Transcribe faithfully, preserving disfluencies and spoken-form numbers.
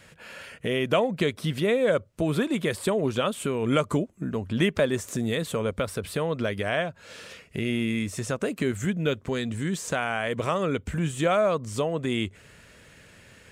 Et donc, euh, qui vient poser des questions aux gens sur locaux, donc les Palestiniens, sur la perception de la guerre. Et c'est certain que, vu de notre point de vue, ça ébranle plusieurs, disons, des...